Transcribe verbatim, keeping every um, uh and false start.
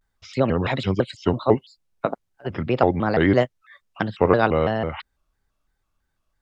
الصيام ما بحبش انزل في الصيام خالص، فبقعد في البيت اقعد مع العيله، هنتفرج على